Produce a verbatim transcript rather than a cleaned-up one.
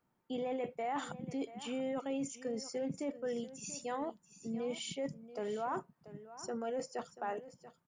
Il est le père du jurisconsulte et politicien neuchâtelois Samuel Osterpal.